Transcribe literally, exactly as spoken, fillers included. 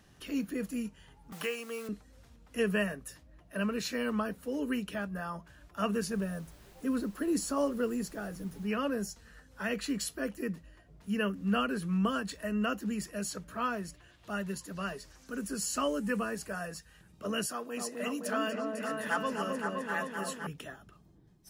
K fifty gaming event. And I'm going to share my full recap now of this event. It was a pretty solid release, guys. And to be honest, I actually expected, you know, not as much and not to be as surprised by this device. But it's a solid device, guys. But let's not waste any time and have a look at this recap.